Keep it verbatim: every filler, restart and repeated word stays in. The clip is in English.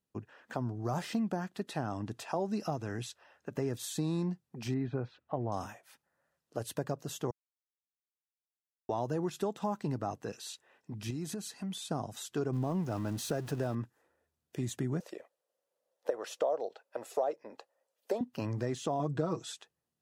come rushing back to town to tell the others that they have seen Jesus alive. Let's pick up the story. While they were still talking about this, Jesus himself stood among them and said to them, "Peace be with you." They were startled and frightened, thinking they saw a ghost.